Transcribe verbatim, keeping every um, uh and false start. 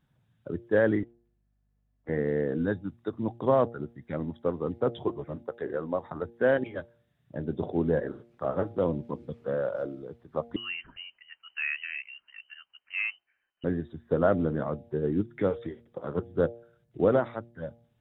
وبالتالي لجنة التكنوقراط التي كان المفترض أن تدخل وتنتقل إلى المرحلة الثانية عند دخولها إلى قطاع غزة ونطبق الاتفاقية. مجلس السلام لم يعد يذكر في قطاع غزة ولا حتى